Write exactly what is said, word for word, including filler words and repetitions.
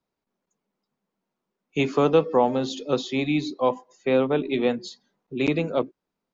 He further promised a series of farewell events leading up